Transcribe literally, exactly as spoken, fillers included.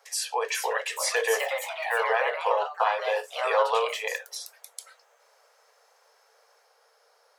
which were considered heretical by the theologians.